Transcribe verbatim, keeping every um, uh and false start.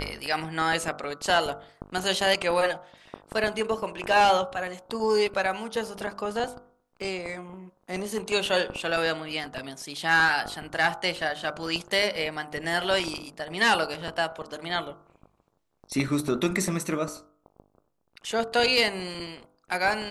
eh, digamos, no desaprovecharlo. Más allá de que, bueno, fueron tiempos complicados para el estudio y para muchas otras cosas, eh, en ese sentido yo, yo lo veo muy bien también. Si ya, ya entraste, ya, ya pudiste eh, mantenerlo y, y terminarlo, que ya estás por terminarlo. Sí, justo. ¿Tú en qué semestre vas? Yo estoy en, acá